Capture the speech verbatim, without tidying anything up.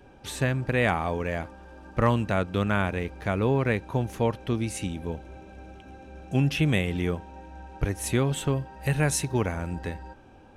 sempre aurea, pronta a donare calore e conforto visivo. Un cimelio, prezioso e rassicurante.